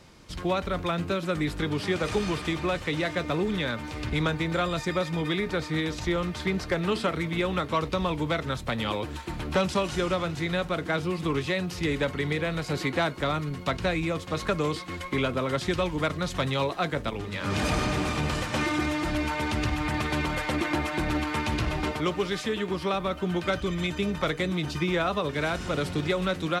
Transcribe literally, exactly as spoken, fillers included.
Quatre plantes de distribució de combustible que hi ha a Catalunya i mantindran les seves mobilitzacions fins que no s'arribi a un acord amb el govern espanyol. Tan sols hi haurà benzina per casos d'urgència i de primera necessitat que van pactar ahir els pescadors i la delegació del govern espanyol a Catalunya. L'oposició iugoslava ha convocat un míting per aquest migdia a Belgrad per estudiar una aturada